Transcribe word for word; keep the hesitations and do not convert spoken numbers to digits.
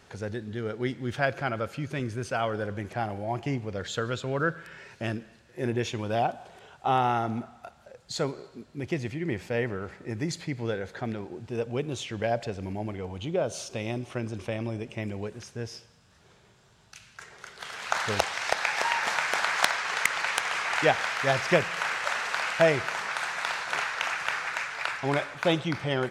because I didn't do it. We, we've had kind of a few things this hour that have been kind of wonky with our service order, and in addition with that. Um, so, Mackenzie, if you do me a favor, these people that have come to, that witnessed your baptism a moment ago, would you guys stand, friends and family that came to witness this? Good. Yeah, yeah, it's good. Hey, I want to thank you, parents.